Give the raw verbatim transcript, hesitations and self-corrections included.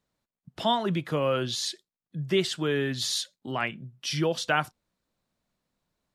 partly because this was like just after